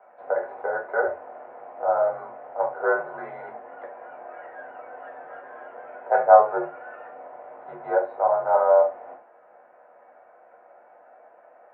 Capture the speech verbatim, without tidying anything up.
Text character. Um, I'm currently ten thousand P P S on uh,